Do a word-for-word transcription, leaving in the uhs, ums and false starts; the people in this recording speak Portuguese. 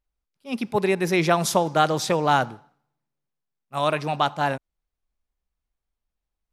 Quem é que poderia desejar um soldado ao seu lado na hora de uma batalha?